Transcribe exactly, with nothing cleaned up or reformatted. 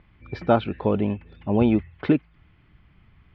it starts recording, and when you click